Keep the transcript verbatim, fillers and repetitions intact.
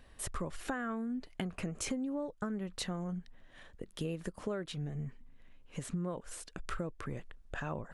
It's a profound and continual undertone that gave the clergyman his most appropriate power.